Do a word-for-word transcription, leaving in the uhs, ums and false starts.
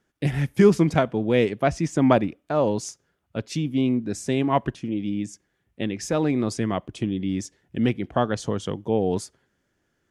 And I feel some type of way if I see somebody else achieving the same opportunities and excelling in those same opportunities and making progress towards their goals.